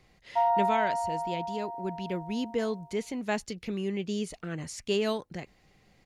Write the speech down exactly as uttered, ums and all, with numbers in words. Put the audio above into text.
Navarra says the idea would be to rebuild disinvested communities on a scale that